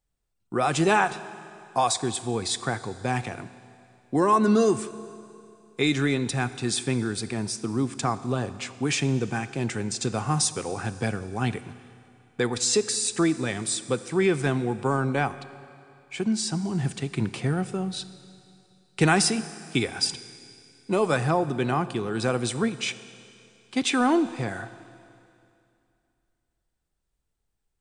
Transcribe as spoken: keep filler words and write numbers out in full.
Roger that, Oscar's voice crackled back at him. We're on the move. Adrian tapped his fingers against the rooftop ledge, wishing the back entrance to the hospital had better lighting. There were six street lamps, but three of them were burned out. Shouldn't someone have taken care of those? Can I see? He asked. Nova held the binoculars out of his reach. Get your own pair.